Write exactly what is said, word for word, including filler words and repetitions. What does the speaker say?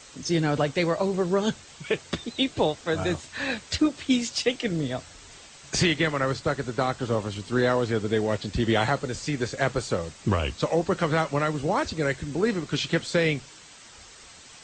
You know, like they were overrun with people for wow. this two-piece chicken meal. See, again, when I was stuck at the doctor's office for three hours the other day watching T V, I happened to see this episode. Right. So Oprah comes out. When I was watching it, I couldn't believe it because she kept saying,